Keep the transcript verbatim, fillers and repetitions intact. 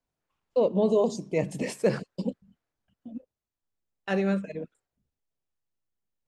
そう、模造紙ってやつです。あります、あります。